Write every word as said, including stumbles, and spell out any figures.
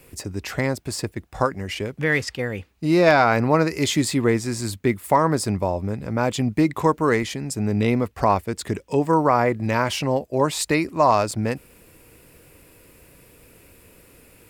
to the Trans-Pacific Partnership. Very scary. Yeah, and one of the issues he raises is Big Pharma's involvement. Imagine big corporations in the name of profits could override national or state laws meant